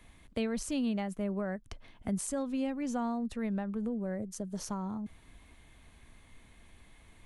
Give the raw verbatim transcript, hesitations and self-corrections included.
They were singing as they worked, and Sylvia resolved to remember the words of the song.